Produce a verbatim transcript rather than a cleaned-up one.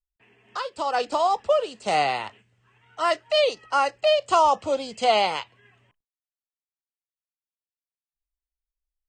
I thought I saw a putty tat. I think I did saw a putty tat.